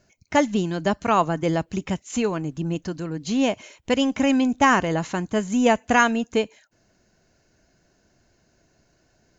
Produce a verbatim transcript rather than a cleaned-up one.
Calvino dà prova dell'applicazione di metodologie per incrementare la fantasia tramite